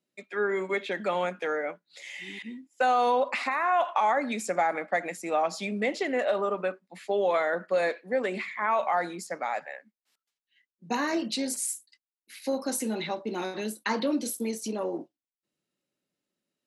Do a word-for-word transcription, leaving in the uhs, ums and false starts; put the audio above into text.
through what you're going through. Mm-hmm. So how are you surviving pregnancy loss? You mentioned it a little bit before, but really, how are you surviving? By just focusing on helping others. I don't dismiss, you know,